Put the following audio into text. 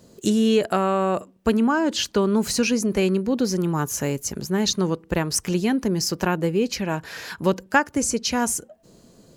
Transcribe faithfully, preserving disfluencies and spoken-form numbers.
И э, понимают, что ну всю жизнь-то я не буду заниматься этим, знаешь, ну вот прям с клиентами с утра до вечера. Вот как ты сейчас